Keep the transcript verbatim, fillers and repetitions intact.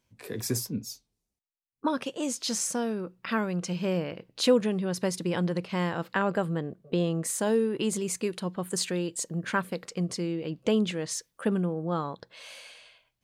existence. Mark, it is just so harrowing to hear children who are supposed to be under the care of our government being so easily scooped up off the streets and trafficked into a dangerous criminal world.